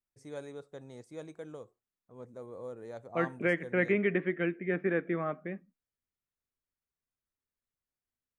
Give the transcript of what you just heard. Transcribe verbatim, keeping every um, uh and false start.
AC वाली बस करनी है, एसी वाली कर लो मतलब, और या फिर और आम बस ट्रैक करनी है। ट्रैकिंग की डिफिकल्टी कैसी रहती है वहाँ पे?